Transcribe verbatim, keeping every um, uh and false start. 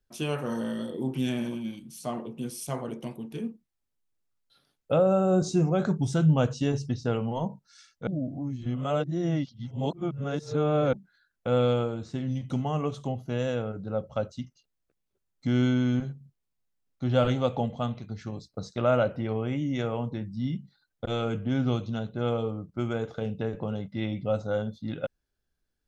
Matière, euh, ou bien, ça, ou bien ça va de ton côté? Euh, c'est vrai que pour cette matière spécialement, euh, où, où j'ai maladie, je dirais que mais ça, euh, c'est uniquement lorsqu'on fait euh, de la pratique que, que j'arrive à comprendre quelque chose. Parce que là, la théorie, euh, on te dit, euh, deux ordinateurs peuvent être interconnectés grâce à un fil